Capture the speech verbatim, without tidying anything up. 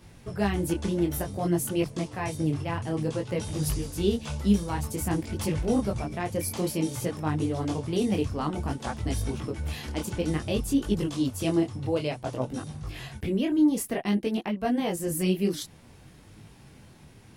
В Уганде принят закон о смертной казни для эл гэ бэ тэ плюс людей, и власти Санкт-Петербурга потратят сто семьдесят два миллиона рублей на рекламу контрактной службы. А теперь на эти и другие темы более подробно. Премьер-министр Энтони Альбанезе заявил, что